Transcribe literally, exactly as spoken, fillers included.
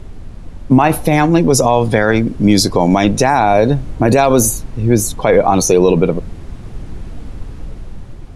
My family was all very musical. My dad, my dad was, he was quite honestly a little bit of a